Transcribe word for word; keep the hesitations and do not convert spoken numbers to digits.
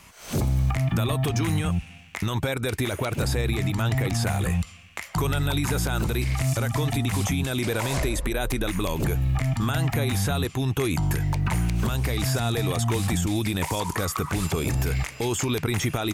Dall'otto giugno non perderti la quarta serie di Manca il sale. Con Annalisa Sandri, racconti di cucina liberamente ispirati dal blog manca il sale punto it. Manca il sale lo ascolti su udine podcast punto it o sulle principali